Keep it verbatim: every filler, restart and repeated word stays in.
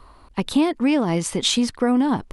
I can't realize that she's grown up.